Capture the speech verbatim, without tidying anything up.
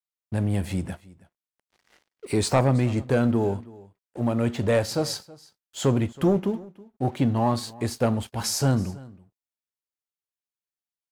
na minha vida. Eu estava meditando uma noite dessas sobre tudo o que nós estamos passando.